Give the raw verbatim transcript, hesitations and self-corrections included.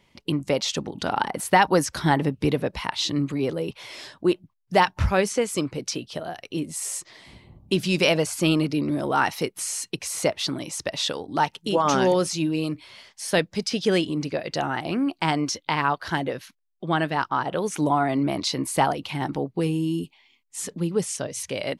in vegetable diets. That was kind of a bit of a passion, really. We, that process in particular is, if you've ever seen it in real life, it's exceptionally special. Like it Why? draws you in. So particularly indigo dyeing, and our kind of one of our idols, Lauren mentioned Sally Campbell. We we were so scared